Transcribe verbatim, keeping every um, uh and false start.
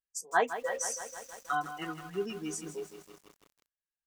like this um, at a really reasonable